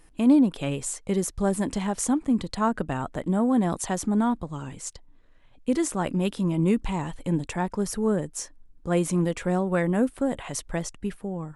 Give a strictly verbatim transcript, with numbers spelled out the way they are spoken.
In any case, it is pleasant to have something to talk about that no one else has monopolized. It is like making a new path in the trackless woods, blazing the trail where no foot has pressed before.